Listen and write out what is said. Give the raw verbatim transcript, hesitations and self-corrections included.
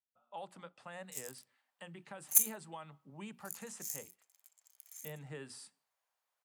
ultimate plan is, and because he has won, we participate in his